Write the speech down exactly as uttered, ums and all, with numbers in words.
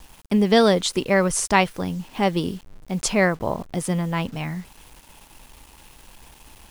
In the village, the air was stifling, heavy, and terrible as in a nightmare.